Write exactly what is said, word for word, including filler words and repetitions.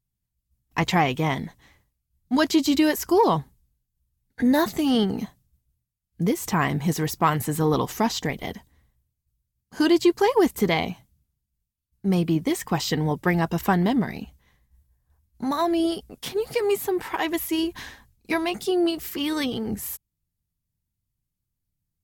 I try again. What did you do at school? Nothing. This time, his response is a little frustrated. Who did you play with today? Maybe this question will bring up a fun memory. Mommy, can you give me some privacy? You're making me feelings.